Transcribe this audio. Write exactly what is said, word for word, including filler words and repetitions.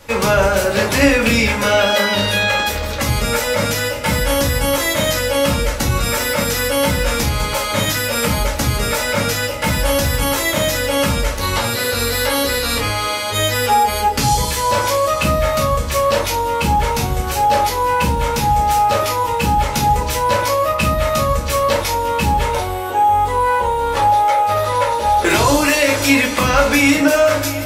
कृपा बिना